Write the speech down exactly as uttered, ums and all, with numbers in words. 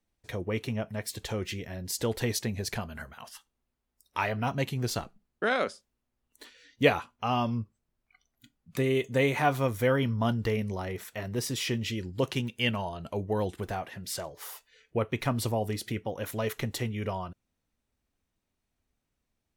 waking up next to Toji and still tasting his cum in her mouth. I am not making this up. Gross. Yeah. Um, they they have a very mundane life, and this is Shinji looking in on a world without himself. What becomes of all these people if life continued on?